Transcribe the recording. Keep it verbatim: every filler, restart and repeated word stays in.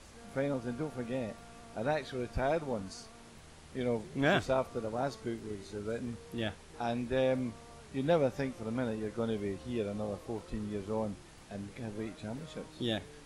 finals, and don't forget, I'd actually retired once. You know, yeah. just after the last book was written. Yeah. And um, you never think for a minute you're going to be here another fourteen years on and have eight championships. Yeah.